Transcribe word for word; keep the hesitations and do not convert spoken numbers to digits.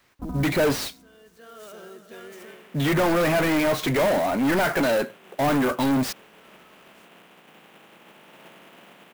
because you don't really have anything else to go on. You're not going to, on your own